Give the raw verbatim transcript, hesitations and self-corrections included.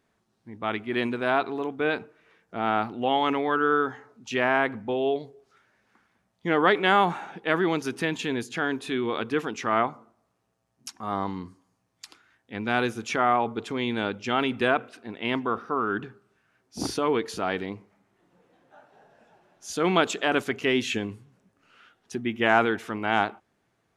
Anybody get into that a little bit? Uh, Law and Order, Jag, Bull. You know, right now, everyone's attention is turned to a different trial. Um, and that is the trial between uh, Johnny Depp and Amber Heard. So exciting. So much edification to be gathered from that.